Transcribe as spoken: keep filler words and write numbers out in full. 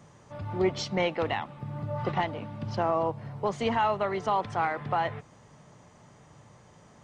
which may go down, depending. So we'll see how the results are, but